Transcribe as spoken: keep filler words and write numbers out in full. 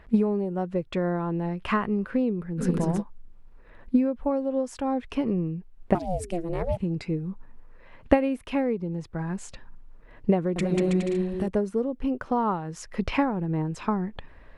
You only love Victor on the cat and cream principle. principle. You a poor little starved kitten that he's given everything to, that he's carried in his breast. Never dreamed that those little pink claws could tear out a man's heart.